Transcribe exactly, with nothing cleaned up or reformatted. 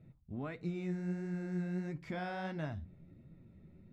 وإن كان